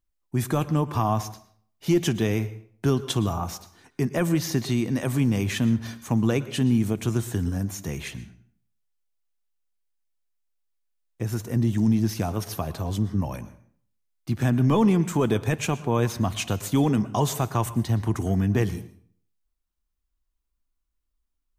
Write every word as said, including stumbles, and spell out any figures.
We've got no past, here today, built to last, in every city, in every nation, from Lake Geneva to the Finland Station. Es ist Ende Juni des Jahres zweitausendneun. Die Pandemonium-Tour der Pet Shop Boys macht Station im ausverkauften Tempodrom in Berlin.